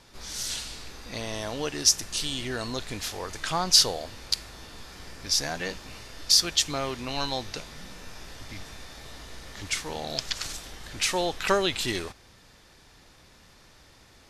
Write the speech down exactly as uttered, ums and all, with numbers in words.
And what is the key here I'm looking for? The console. Is that it? Switch mode, normal, control, control curly Q.